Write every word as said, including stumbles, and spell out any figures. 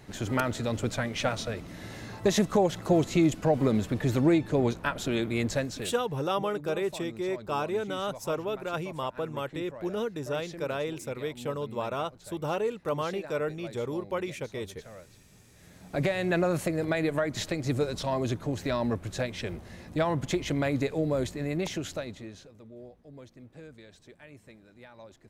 This was mounted onto a tank chassis. This of course caused huge problems because the recoil was absolutely intensive. શા ભલામણ કરે છે કે કાર્યના સર્વગ્રાહી માપન માટે પુનઃ ડિઝાઇન કરાયેલ સર્વેક્ષણો દ્વારા સુધારેલ પ્રમાણીકરણની જરૂર પડી શકે છે. Again, another thing that made it very distinctive at the time was, of course, the armour protection. The armour protection made it almost, in the initial stages of the war, almost impervious to anything that the Allies could